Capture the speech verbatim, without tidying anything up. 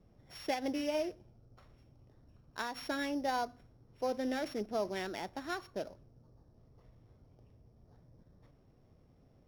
seventy-eight, I signed up for the nursing program at the hospital.